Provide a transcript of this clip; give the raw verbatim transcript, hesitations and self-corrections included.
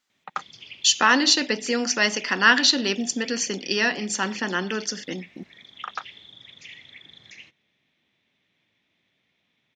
Spanische beziehungsweise kanarische Lebensmittel sind eher in San Fernando zu finden.